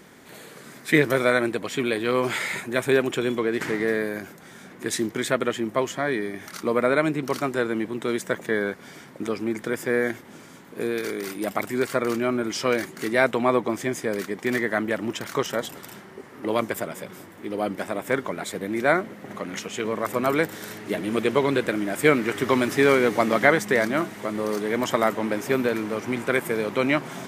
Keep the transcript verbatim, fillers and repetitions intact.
Sí, es verdaderamente posible. Yo ya hace ya mucho tiempo que dije que, que sin prisa pero sin pausa, y lo verdaderamente importante desde mi punto de vista es que dos mil trece eh, y a partir de esta reunión el P S O E, que ya ha tomado conciencia de que tiene que cambiar muchas cosas, lo va a empezar a hacer, y lo va a empezar a hacer con la serenidad, con el sosiego razonable y al mismo tiempo con determinación. Yo estoy convencido de que cuando acabe este año, cuando lleguemos a la convención del dos mil trece de otoño,